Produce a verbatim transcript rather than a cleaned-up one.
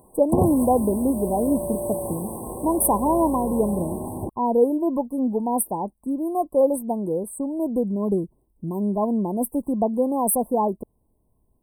ಚೆನ್ನೈಯಿಂದ ಡೆಲ್ಲಿಗೆ ರೈಲು ಹುಡುಕಕ್ಕೆ ನಂಗೆ ಸಹಾಯ ಮಾಡಿ ಅಂದರೆ ಆ ರೈಲ್ವೆ ಬುಕ್ಕಿಂಗ್ ಗುಮಾಸ್ತ ಕಿವಿನೇ ಕೇಳಿಸ್ದಂಗೆ ಸುಮ್ಮನಿದ್ದಿದ್ದು ನೋಡಿ ನಂಗೆ ಅವನ ಮನಸ್ಥಿತಿ ಬಗ್ಗೆನೇ ಅಸಹ್ಯ ಆಯಿತು.